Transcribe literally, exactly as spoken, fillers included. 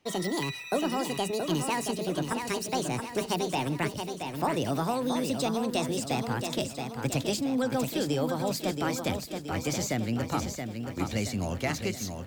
This engineer overhauls the Desme N S L centrifugal pump type spacer with heavy bearing bracket. For the overhaul, we use a genuine Desme spare parts kit. The technician will go through the overhaul step by step by disassembling the pump, replacing all gaskets,